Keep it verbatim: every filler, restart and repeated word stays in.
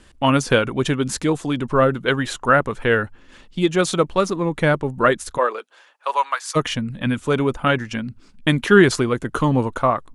On his head, which had been skillfully deprived of every scrap of hair, he adjusted a pleasant little cap of bright scarlet, held on by suction and inflated with hydrogen, and curiously like the comb of a cock.